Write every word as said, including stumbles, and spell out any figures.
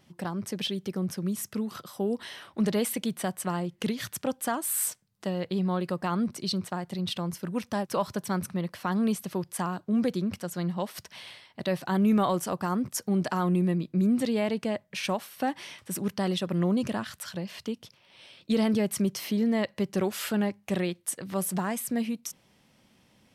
Grenzüberschreitung und zu Missbrauch gekommen. Unterdessen gibt es auch zwei Gerichtsprozesse. Der ehemalige Agent ist in zweiter Instanz verurteilt zu achtundzwanzig Monaten Gefängnis, davon zehn unbedingt, also in Haft. Er darf auch nicht mehr als Agent und auch nicht mehr mit Minderjährigen arbeiten. Das Urteil ist aber noch nicht rechtskräftig. Ihr habt ja jetzt mit vielen Betroffenen geredet. Was weiss man heute?